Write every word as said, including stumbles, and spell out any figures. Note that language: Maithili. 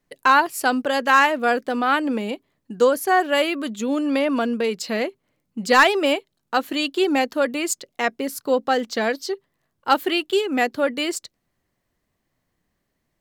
आ सम्प्रदाय वर्तमानमे दोसर रवि जूनमे मनबैत छै जाहिमे अफ्रीकी मेथोडिस्ट एपिस्कोपल चर्च, अफ्रीकी मेथोडिस्ट